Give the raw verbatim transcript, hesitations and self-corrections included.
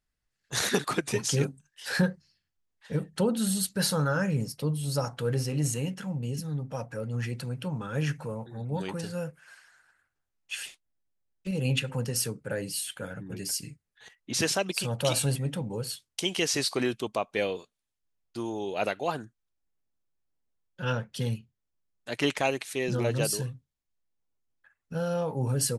Porque Aconteceu. eu, todos os personagens, todos os atores, eles entram mesmo no papel de um jeito muito mágico. Alguma Muito, coisa diferente aconteceu pra isso, cara, muito. acontecer. E você sabe São que, que- atuações muito boas. quem quer ser escolhido pelo papel do Aragorn? Ah, quem? Aquele cara que fez Não, não Gladiador. sei. Ah, o Russell